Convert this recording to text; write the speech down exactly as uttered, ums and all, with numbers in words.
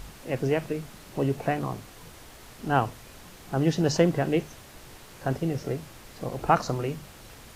exactly what you plan on. Now, I'm using the same technique continuously, so approximately